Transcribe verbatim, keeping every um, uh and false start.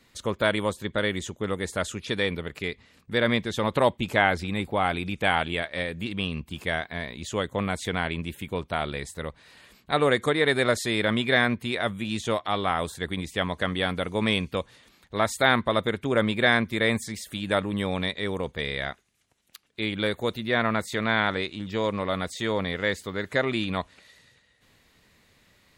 ascoltare i vostri pareri su quello che sta succedendo, perché veramente sono troppi casi nei quali l'Italia eh, dimentica eh, i suoi connazionali in difficoltà all'estero. Allora, il Corriere della Sera, migranti, avviso all'Austria, quindi stiamo cambiando argomento. La Stampa, l'apertura migranti, Renzi sfida l'Unione Europea. Il Quotidiano Nazionale, Il Giorno, La Nazione, Il Resto del Carlino.